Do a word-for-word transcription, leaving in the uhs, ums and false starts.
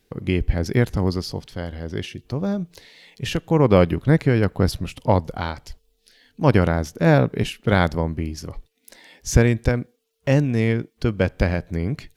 a géphez ért, ahhoz a szoftverhez, és így tovább, és akkor odaadjuk neki, hogy akkor ezt most add át. Magyarázd el, és rád van bízva. Szerintem ennél többet tehetnénk,